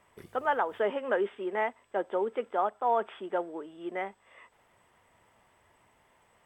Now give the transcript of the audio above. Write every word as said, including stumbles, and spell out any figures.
咁啊，劉瑞卿女士呢就組織咗多次嘅會議呢。